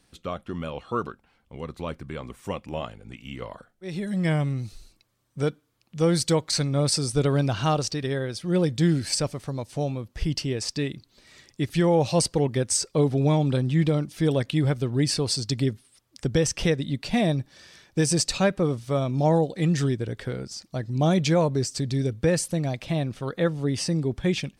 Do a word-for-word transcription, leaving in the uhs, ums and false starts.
Doctor Mel Herbert on what it's like to be on the front line in the E R. We're hearing um, that those docs and nurses that are in the hardest hit areas really do suffer from a form of P T S D. If your hospital gets overwhelmed and you don't feel like you have the resources to give the best care that you can, there's this type of uh, moral injury that occurs. Like, my job is to do the best thing I can for every single patient.